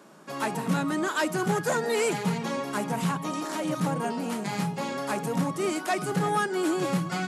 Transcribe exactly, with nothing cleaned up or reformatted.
أيتهممنا أيتموتني أيترحقي خيقرني أيتموتي كيتمواني